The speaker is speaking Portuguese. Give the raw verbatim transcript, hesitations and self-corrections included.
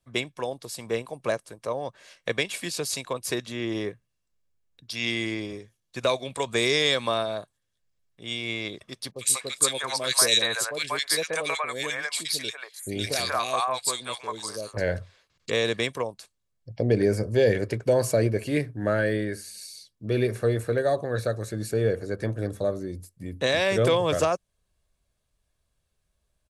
bem pronto, assim, bem completo. Então, é bem difícil, assim, acontecer de, de, de dar algum problema e, e tipo, assim, Só que acontecer uma é uma coisa coisa mais mais séria, né? séria, Você né? pode ver Pode que ver você que até você até trabalhou com trabalhou ele, com é ele, muito é muito difícil ele, difícil ele ele Sim, sim. travar ou travar ou acontecer acontecer alguma alguma coisa, coisa. exato. É. É, ele é bem pronto. Então, beleza. Velho, vou ter que dar uma saída aqui, mas. Beleza. Foi, foi legal conversar com você disso aí, velho. Fazia tempo que a gente não falava de, de, de É, trampo, então, cara. exato.